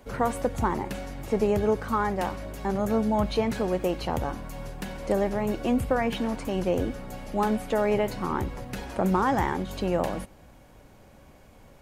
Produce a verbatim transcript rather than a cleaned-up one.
across the planet to be a little kinder and a little more gentle with each other, delivering inspirational T V, one story at a time, from my lounge to yours.